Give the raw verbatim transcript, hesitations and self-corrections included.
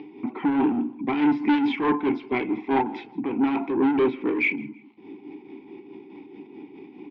Chrome binds these shortcuts by default, but not the Windows version.